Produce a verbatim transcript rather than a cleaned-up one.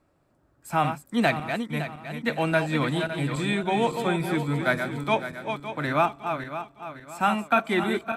さんになりますね。で、同じようにじゅうごを素因数分解すると、これは さんかける